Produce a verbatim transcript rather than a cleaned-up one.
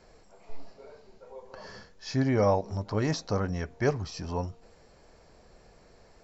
сериал на твоей стороне первый сезон